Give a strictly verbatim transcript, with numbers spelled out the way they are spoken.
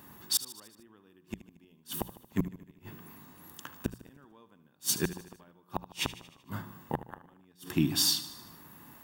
so rightly related human beings form community. This interwovenness is what the Bible calls shalom, or harmonious peace.